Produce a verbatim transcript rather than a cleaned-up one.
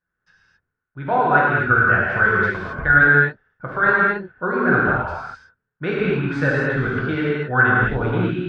We've all likely heard that phrase from a parent, a friend, or even a boss. Maybe we've said it to a kid or an employee,